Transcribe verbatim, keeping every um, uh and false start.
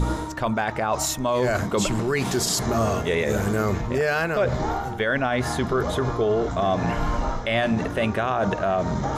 It's come back out, smoke. Yeah, go she back. reeked of smoke. Yeah, yeah, yeah. I know. Yeah, yeah I know. But very nice, super, super cool. Um, and thank God, um,